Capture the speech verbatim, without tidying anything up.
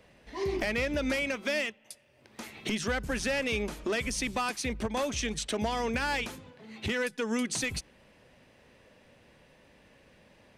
And in the main event, he's representing Legacy Boxing Promotions tomorrow night here at the Route six.